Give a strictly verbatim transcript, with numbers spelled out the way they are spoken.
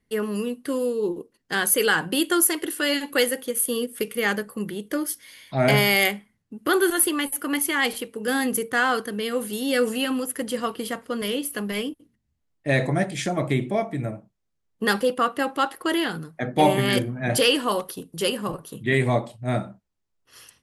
Eu muito, ah, sei lá, Beatles sempre foi uma coisa que assim, fui criada com Beatles. Ah, é? É, bandas assim mais comerciais, tipo Guns e tal, eu também ouvia. Eu ouvia música de rock japonês também. É, como é que chama? K-pop? Não. Não, K-pop é o pop coreano. É pop É mesmo, é. J-rock, J-rock. J-rock. Ah.